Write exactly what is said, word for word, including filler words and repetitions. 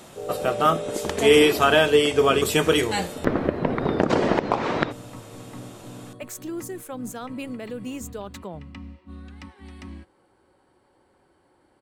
ਬਸ ਕਰਦਾ ਕਿ ਸਾਰਿਆਂ ਲਈ ਦੀਵਾਲੀ ਖੁਸ਼ੀਆਂ ਭਰੀ ਹੋਵੇ। Exclusive from zambian melodies dot com